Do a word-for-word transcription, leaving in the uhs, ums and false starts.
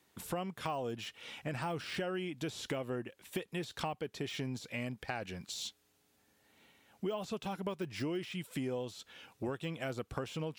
from college and how Sherry discovered fitness competitions and pageants. We also talk about the joy she feels working as a personal